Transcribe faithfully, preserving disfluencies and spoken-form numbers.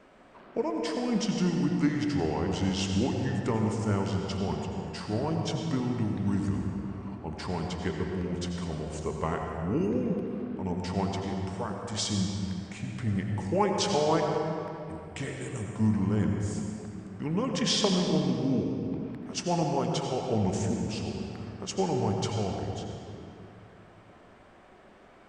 What I'm trying to do with these drives is what you've done a thousand times. I'm trying to build a rhythm. I'm trying to get the ball to come off the back wall, and I'm trying to get practice in keeping it quite tight and getting a good length. You'll notice something on the wall. That's one of my tar- on the floor, sorry. That's one of my targets.